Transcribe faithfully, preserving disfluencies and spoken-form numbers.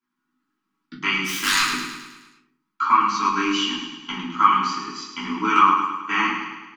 Consolation and promises, and will back